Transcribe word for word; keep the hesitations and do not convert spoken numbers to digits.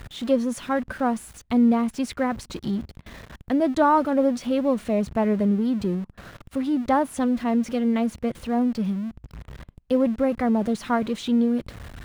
She gives us hard crusts and nasty scraps to eat, and the dog under the table fares better than we do, for he does sometimes get a nice bit thrown to him. It would break our mother's heart if she knew it,